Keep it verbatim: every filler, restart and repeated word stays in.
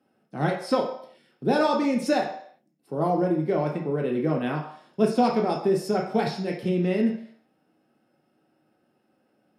All right, so with that all being said, if we're all ready to go, I think we're ready to go now. Let's talk about this uh, question that came in.